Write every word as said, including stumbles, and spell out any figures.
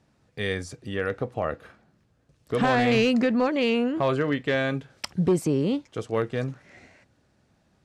is Yerika Park. Good morning. Hi, good morning. How was your weekend? Busy. Just working?